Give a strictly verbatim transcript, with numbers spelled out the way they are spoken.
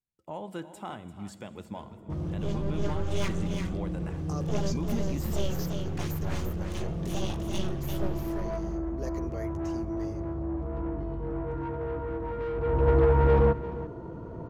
All the time you spent with Mom, and a movement watch is even more than that. Uh, movement uses black and white theme में